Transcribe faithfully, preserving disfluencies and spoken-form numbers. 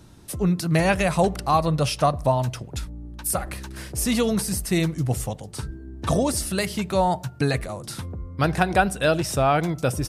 und mehrere Hauptadern der Stadt waren tot. Zack. Sicherungssystem überfordert. Großflächiger Blackout. Man kann ganz ehrlich sagen, das ist